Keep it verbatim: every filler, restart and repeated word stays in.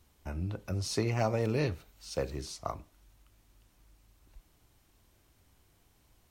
And, and see how they live, said his son.